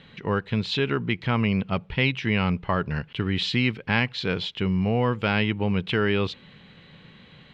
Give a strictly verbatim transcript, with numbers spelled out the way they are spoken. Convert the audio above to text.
or consider becoming a Patreon partner to receive access to more valuable materials